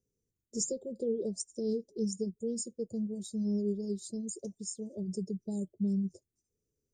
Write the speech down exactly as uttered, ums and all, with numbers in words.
The Secretary of State is the principal congressional relations officer of the department.